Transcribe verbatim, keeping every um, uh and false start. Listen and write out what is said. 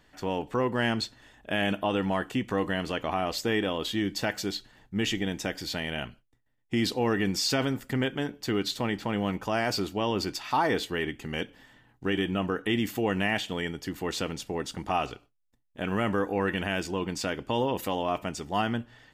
twelve programs and other marquee programs like Ohio State, L S U, Texas, Michigan, and Texas A and M. He's Oregon's seventh commitment to its twenty twenty-one class, as well as its highest-rated commit, rated number eighty-four nationally in the two forty-seven Sports composite. And remember, Oregon has Logan Sagapolo, a fellow offensive lineman,